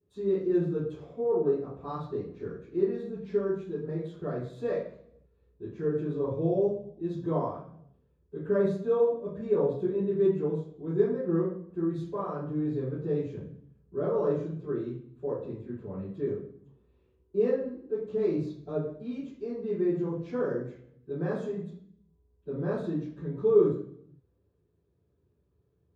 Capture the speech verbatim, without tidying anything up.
See, it is the totally apostate church. It is the church that makes Christ sick. The church as a whole is gone. But Christ still appeals to individuals within the group to respond to his invitation. Revelation three, fourteen through twenty-two. In the case of each individual church, the message, the message concludes